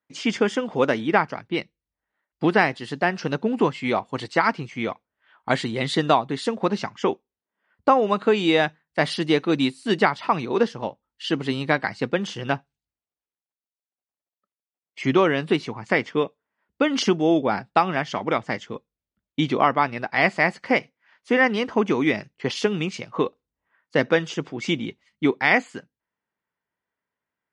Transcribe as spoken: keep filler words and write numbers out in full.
汽车生活的一大转变，不再只是单纯的工作需要或者家庭需要，而是延伸到对生活的享受。当我们可以在世界各地自驾畅游的时候，是不是应该感谢奔驰呢？许多人最喜欢赛车，奔驰博物馆当然少不了赛车。一九二八年的 S S K 虽然年头久远，却声名显赫，在奔驰谱系里有 S